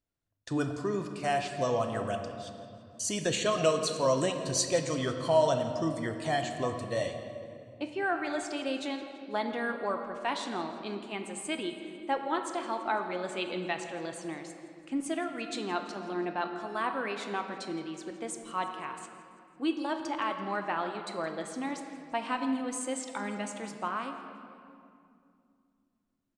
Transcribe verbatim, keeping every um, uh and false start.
To improve cash flow on your rentals. See the show notes for a link to schedule your call and improve your cash flow today. If you're a real estate agent, lender, or professional in Kansas City that wants to help our real estate investor listeners, consider reaching out to learn about collaboration opportunities with this podcast. We'd love to add more value to our listeners by having you assist our investors buy,